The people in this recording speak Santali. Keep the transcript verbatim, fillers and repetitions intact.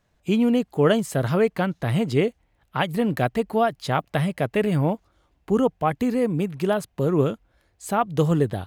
ᱤᱧ ᱩᱱᱤ ᱠᱚᱲᱟᱧ ᱥᱟᱨᱦᱟᱣᱮ ᱠᱟᱱ ᱛᱟᱦᱮᱸ ᱡᱮ ᱟᱡᱨᱮᱱ ᱜᱟᱛᱮ ᱠᱚᱣᱟᱜ ᱪᱟᱯ ᱛᱟᱦᱮᱸ ᱠᱟᱛᱮ ᱨᱮᱦᱚᱸ ᱯᱩᱨᱟᱹ ᱯᱟᱨᱴᱤ ᱨᱮ ᱢᱤᱫ ᱜᱤᱞᱟᱹᱥ ᱯᱟᱹᱣᱨᱟᱹ ᱥᱟᱵ ᱫᱚᱦᱚ ᱞᱮᱫᱟ ᱾